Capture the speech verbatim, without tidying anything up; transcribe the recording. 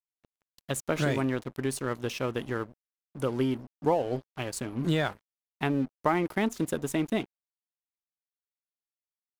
especially right. when you're the producer of the show that you're the lead role, I assume. Yeah. And Bryan Cranston said the same thing.